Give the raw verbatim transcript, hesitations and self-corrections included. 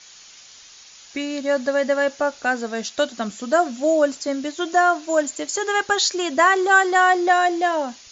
Вперед, давай, давай, показывай, что ты там с удовольствием, без удовольствия. Все, давай пошли, да, ля-ля-ля-ля.